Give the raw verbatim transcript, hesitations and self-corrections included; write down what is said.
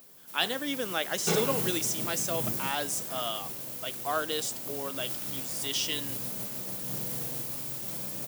I never even, like, I still don't really see myself as, uh, like, artist or, like, musician.